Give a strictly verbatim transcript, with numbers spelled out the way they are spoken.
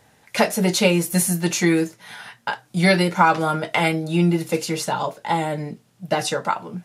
cut to the chase, this is the truth, you're the problem and you need to fix yourself and that's your problem.